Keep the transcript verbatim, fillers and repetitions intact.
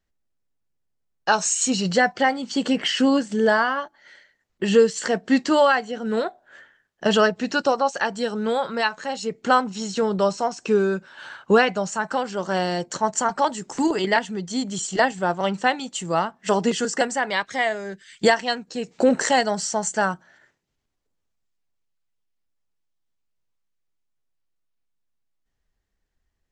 Alors, si j'ai déjà planifié quelque chose là, je serais plutôt à dire non. Euh, J'aurais plutôt tendance à dire non, mais après, j'ai plein de visions dans le sens que, ouais, dans cinq ans, j'aurai trente-cinq ans du coup, et là, je me dis, d'ici là, je vais avoir une famille, tu vois. Genre des choses comme ça, mais après, il y a rien qui est concret dans ce sens-là.